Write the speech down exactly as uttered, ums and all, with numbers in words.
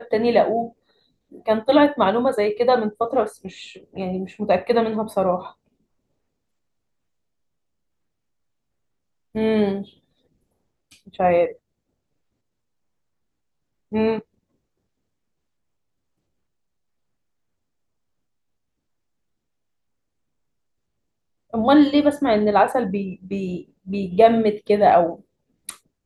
تاني لاقوه. كان طلعت معلومة زي كده من فترة، بس مش يعني مش متأكدة منها بصراحة. امم. مش عارف. امم. امال ليه بسمع ان العسل بي بي بيجمد كده او